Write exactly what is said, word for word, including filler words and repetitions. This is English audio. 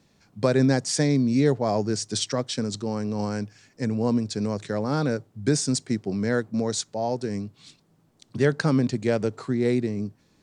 But in that same year, while this destruction is going on in Wilmington, North Carolina, business people, Merrick Moore Spalding, they're coming together creating